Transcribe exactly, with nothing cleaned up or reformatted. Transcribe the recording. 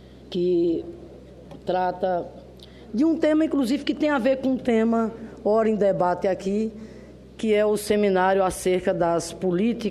que trata de um tema, inclusive, que tem a ver com um tema ora em debate aqui, que é o seminário acerca das políticas